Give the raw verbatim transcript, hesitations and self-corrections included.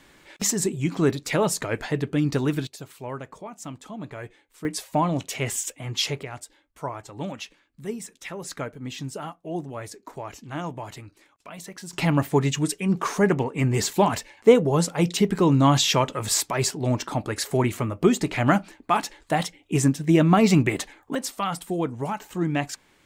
This Euclid telescope had been delivered to Florida quite some time ago for its final tests and checkouts prior to launch. These telescope missions are always quite nail-biting. SpaceX's camera footage was incredible in this flight. There was a typical nice shot of Space Launch Complex forty from the booster camera, but that isn't the amazing bit. Let's fast forward right through Max